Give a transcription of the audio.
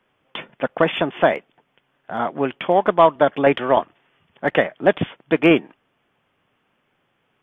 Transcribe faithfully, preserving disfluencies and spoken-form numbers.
the question said. Uh, we'll talk about that later on. Okay, let's begin.